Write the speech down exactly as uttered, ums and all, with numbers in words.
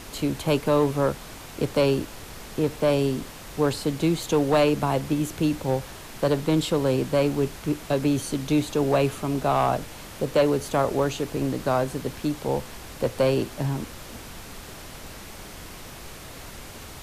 to take over, if they if they were seduced away by these people, that eventually they would be seduced away from God, that they would start worshiping the gods of the people, that they um,